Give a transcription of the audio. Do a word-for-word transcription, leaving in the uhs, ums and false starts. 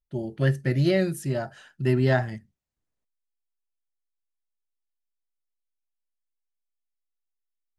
tu, tu experiencia de viaje.